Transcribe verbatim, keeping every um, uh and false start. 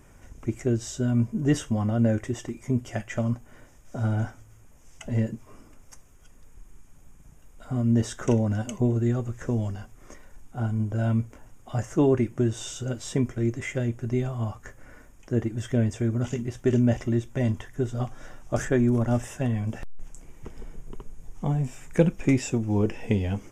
because um, this one I noticed it can catch on uh, it, on this corner or the other corner, and um, I thought it was uh, simply the shape of the arc that it was going through, but I think this bit of metal is bent, because I'll, I'll show you what I've found. I've got a piece of wood here